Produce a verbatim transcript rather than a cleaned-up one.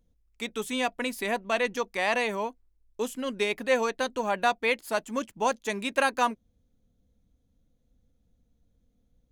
ਕੀ ਤੁਸੀਂ ਆਪਣੀ ਸਿਹਤ ਬਾਰੇ ਜੋ ਕਹਿ ਰਹੇ ਹੋ, ਉਸ ਨੂੰ ਦੇਖਦੇ ਹੋਏ ਤਾਂ ਤੁਹਾਡਾ ਪੇਟ ਸੱਚਮੁੱਚ ਬਹੁਤ ਚੰਗੀ ਤਰ੍ਹਾਂ ਕੰਮ